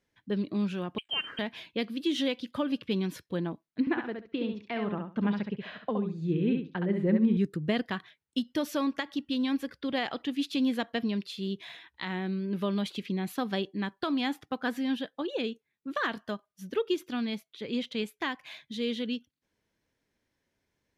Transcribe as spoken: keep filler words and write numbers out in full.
bym użyła. Po pierwsze, jak widzisz, że jakikolwiek pieniądz wpłynął, nawet pięć euro, to masz takie ojej, ale ze mnie youtuberka. I to są takie pieniądze, które oczywiście nie zapewnią ci um, wolności finansowej, natomiast pokazują, że ojej, warto. Z drugiej strony jest, jeszcze jest tak, że jeżeli